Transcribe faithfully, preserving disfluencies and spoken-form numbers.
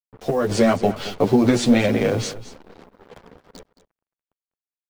poor example of who this man is.